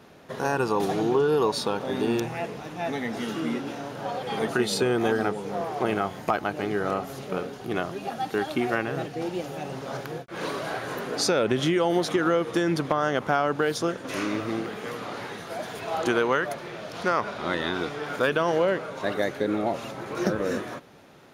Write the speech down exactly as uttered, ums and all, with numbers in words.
That is a little sucker, dude. Pretty soon they're gonna, well, you know, bite my finger off, but you know, they're cute right now. So, did you almost get roped into buying a power bracelet? Mm-hmm. Do they work? No. Oh yeah. They don't work. That guy couldn't walk earlier.